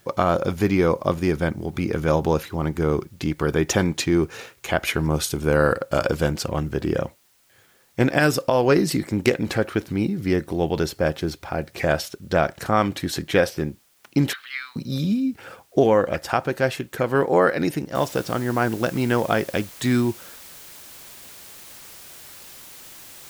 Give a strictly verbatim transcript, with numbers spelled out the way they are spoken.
uh, a video of the event will be available if you want to go deeper. They tend to capture most of their uh, events on video. And as always, you can get in touch with me via global dispatches podcast dot com to suggest an interviewee or a topic I should cover or anything else that's on your mind. Let me know. I, I do